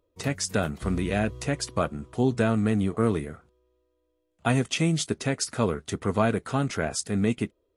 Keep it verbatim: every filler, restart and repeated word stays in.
Text done from the Add Text button pull-down menu earlier. I have changed the text color to provide a contrast and make it